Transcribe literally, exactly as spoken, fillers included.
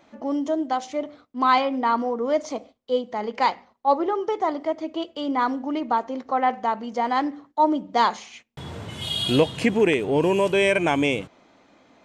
গুঞ্জন দাসের মায়ের নামও রয়েছে এই তালিকায়। অবিলম্বে তালিকা থেকে এই নামগুলি বাতিল করার দাবি জানান অমিত দাস। লক্ষ্মীপুরে অরুণোদয়ের নামে